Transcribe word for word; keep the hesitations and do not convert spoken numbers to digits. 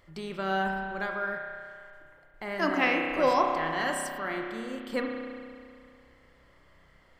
diva, whatever. And okay, then, cool. Dennis, Frankie, Kim